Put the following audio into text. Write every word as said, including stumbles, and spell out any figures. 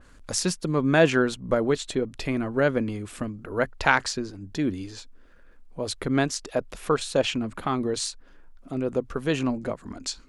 a system of measures by which to obtain a revenue from direct taxes and duties, was commenced at the first session of Congress under the Provisional Government.